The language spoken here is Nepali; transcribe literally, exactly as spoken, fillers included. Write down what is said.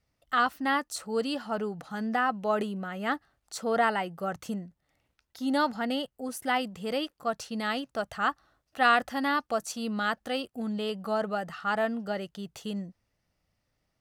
आफ्ना छोरीहरूभन्दा बढी माया छोरालाई गर्थिन् किनभने उसलाई धेरै कठिनाइ तथा प्रार्थनापछि मात्रै उनले गर्भधारण गरेकी थिइन्।